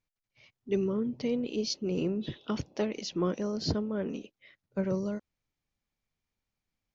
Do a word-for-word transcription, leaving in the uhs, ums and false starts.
The mountain is named after Ismail Samani, a ruler.